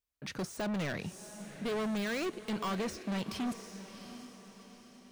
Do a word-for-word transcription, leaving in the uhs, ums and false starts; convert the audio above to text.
Coast Seminary. They were married in August nineteen